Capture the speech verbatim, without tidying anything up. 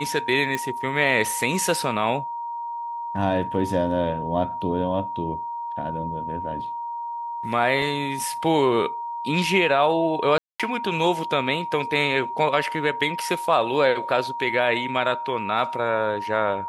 presença dele nesse filme é sensacional. Ah, é, pois é, né? Um ator é um ator. Caramba, é verdade. Mas, pô, em geral, eu assisti muito novo também, então tem, eu co- acho que é bem o que você falou, é o caso pegar aí e maratonar pra já